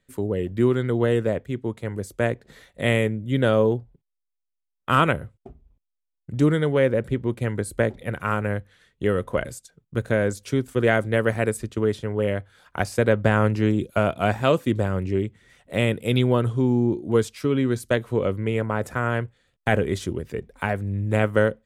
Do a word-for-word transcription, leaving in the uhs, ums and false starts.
way. Do it in a way that people can respect and, you know, honor. Do it in a way that people can respect and honor your request. Because truthfully, I've never had a situation where I set a boundary, uh, a healthy boundary, and anyone who was truly respectful of me and my time had an issue with it. I've never,